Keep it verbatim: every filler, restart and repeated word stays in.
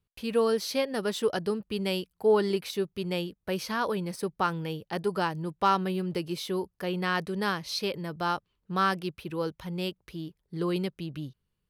ꯐꯤꯔꯣꯜ ꯁꯦꯠꯅꯕꯁꯨ ꯑꯗꯨꯝ ꯄꯤꯅꯩ, ꯀꯣꯜ ꯂꯤꯛꯁꯨ ꯄꯤꯅꯩ, ꯄꯩꯁꯥ ꯑꯣꯏꯅꯁꯨ ꯄꯥꯡꯅꯩ, ꯑꯗꯨꯒ ꯅꯨꯄꯥ ꯃꯌꯨꯝꯗꯒꯤꯁꯨ ꯀꯩꯅꯥꯗꯨꯅ ꯁꯦꯠꯅꯕ ꯃꯥꯒꯤ ꯐꯤꯔꯣꯜ ꯐꯅꯦꯛ ꯐꯤ ꯂꯣꯏꯅ ꯄꯤꯕꯤ꯫